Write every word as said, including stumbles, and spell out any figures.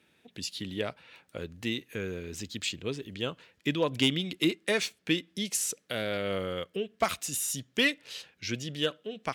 puisqu'il y a euh, des euh, équipes chinoises, eh bien, Edward Gaming et F P X euh, ont participé. Je dis bien ont participé.